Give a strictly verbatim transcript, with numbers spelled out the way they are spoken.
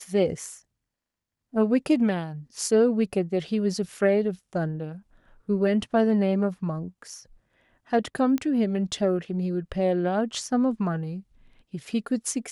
this. A wicked man, so wicked that he was afraid of thunder, who went by the name of Monks, had come to him and told him he would pay a large sum of money if he could succeed